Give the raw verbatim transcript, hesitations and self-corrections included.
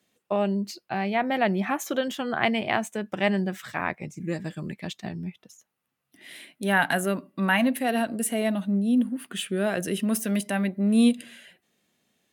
Und äh, ja, Melanie, hast du denn schon eine erste brennende Frage, die du der Veronika stellen möchtest? Ja, also meine Pferde hatten bisher ja noch nie ein Hufgeschwür. Also ich musste mich damit nie